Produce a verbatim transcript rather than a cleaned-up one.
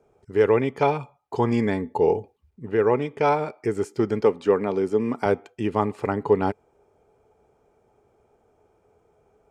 Veronica Koninenko. Veronica is a student of journalism at Ivan Franko.